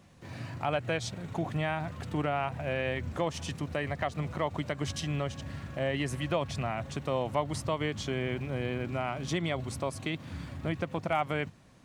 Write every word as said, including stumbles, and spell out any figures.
ale też kuchnia, która gości tutaj na każdym kroku i ta gościnność jest widoczna, czy to w Augustowie, czy na ziemi augustowskiej. No i te potrawy